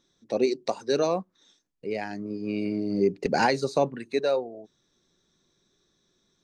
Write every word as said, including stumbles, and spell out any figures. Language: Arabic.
طريقة تحضيرها يعني بتبقى عايزة صبر كده و...